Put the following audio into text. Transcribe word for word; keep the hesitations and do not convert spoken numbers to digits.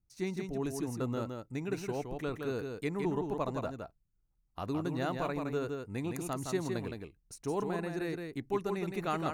Exchange policy ഉണ്ടെന്ന് നിങ്ങളുടെ shop clerk എന്നോട് ഉറപ്പ് പറഞ്ഞതാ. അതുകൊണ്ട് ഞാൻ പറയുന്നത്, നിങ്ങൾക്ക് സംശയമുണ്ടെങ്കിൽ സ്റ്റോർ മാനേജറെ ഇപ്പോൾ തന്നെ എനിക്ക് കാണണം.